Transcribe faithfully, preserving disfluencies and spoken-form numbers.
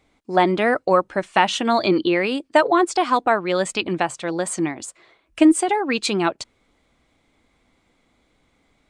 lender, or professional in Erie that wants to help our real estate investor listeners, consider reaching out to